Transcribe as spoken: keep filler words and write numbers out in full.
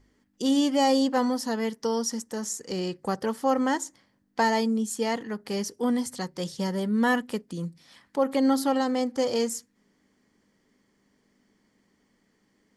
Y de ahí vamos a ver todas estas eh, cuatro formas para iniciar lo que es una estrategia de marketing, porque no solamente es